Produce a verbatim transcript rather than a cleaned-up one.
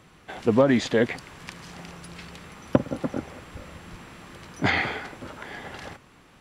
the buddy stick.